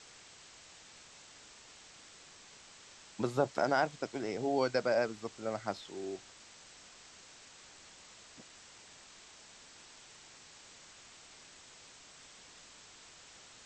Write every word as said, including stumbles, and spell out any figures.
بالظبط، انا عارف انت تقول ايه، هو ده بقى بالظبط اللي انا حاسه.